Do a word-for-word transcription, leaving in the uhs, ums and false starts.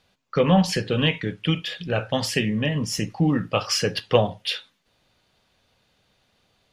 Comment s'étonner que toute la pensée humaine s'écoule par cette pente?